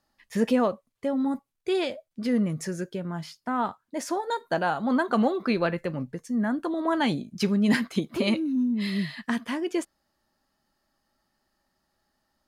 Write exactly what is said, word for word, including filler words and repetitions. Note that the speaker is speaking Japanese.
続けようって思ってじゅうねん続けました。でそうなったらもうなんか文句言われても別に何とも思わない自分になっていて、うんうんうん、あ田口